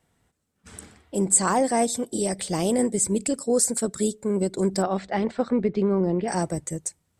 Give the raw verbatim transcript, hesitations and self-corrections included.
In zahlreichen eher kleinen bis mittelgroßen Fabriken wird unter oft einfachen Bedingungen gearbeitet.